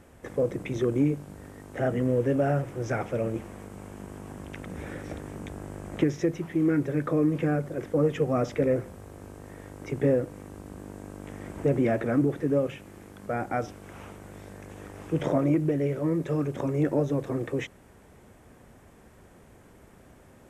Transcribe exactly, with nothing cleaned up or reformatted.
اتفاقات پیزولی تغییر مرده و زعفرانی که سه تیپ توی منطقه کار میکرد. اتفاق چوغ عسکر تیپ نبی اکرم بخته داشت و از رودخانه بلیغان تا رودخانه آزادخان کشت